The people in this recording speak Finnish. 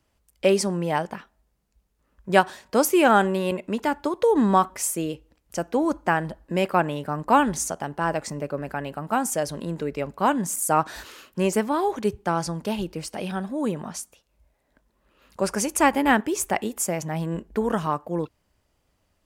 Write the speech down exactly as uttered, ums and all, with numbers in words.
ei sun mieltä. Ja tosiaan niin, mitä tutummaksi sä tuut tämän mekaniikan kanssa, tämän päätöksentekomekaniikan kanssa ja sun intuition kanssa, niin se vauhdittaa sun kehitystä ihan huimasti. Koska sit sä et enää pistä itseesi näihin turhaa kulut.